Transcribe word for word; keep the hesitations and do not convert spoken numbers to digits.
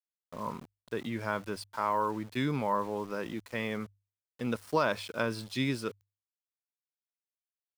um, that you have this power. We do marvel that you came in the flesh as Jesus.